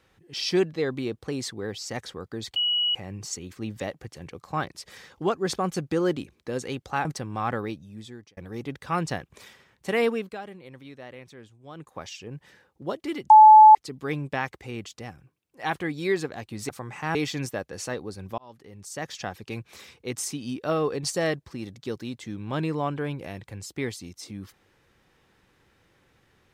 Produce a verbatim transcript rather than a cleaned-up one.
Should there be a place where sex workers can safely vet potential clients? What responsibility does a platform have to moderate user-generated content? Today, we've got an interview that answers one question. What did it take to bring Backpage down? After years of accusations from allegations that the site was involved in sex trafficking, its C E O instead pleaded guilty to money laundering and conspiracy to...